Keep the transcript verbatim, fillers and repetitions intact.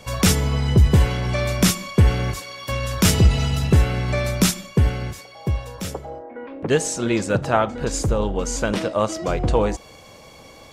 This laser tag pistol was sent to us by Toys